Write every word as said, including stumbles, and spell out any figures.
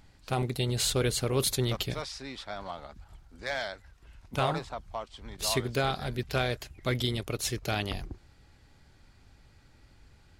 там, где не ссорятся родственники, там всегда обитает богиня процветания.